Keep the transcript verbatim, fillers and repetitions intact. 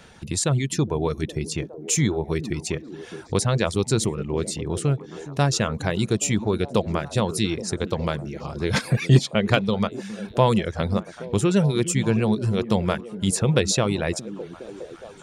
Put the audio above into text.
事实上 YouTube 我也会推荐，剧我会推荐。我常常讲说这是我的逻辑。我说大家想想看，一个剧或一个动漫，像我自己也是个动漫迷哈，这个也喜欢看动漫，包括我女儿看看。我说任何一个剧跟任何任何动漫，以成本效益来讲，